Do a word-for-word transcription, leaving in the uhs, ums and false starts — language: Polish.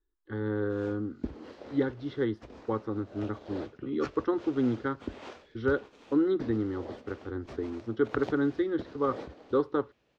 jak dzisiaj jest spłacany ten rachunek. No i od początku wynika, że on nigdy nie miał być preferencyjny. Znaczy preferencyjność chyba dostaw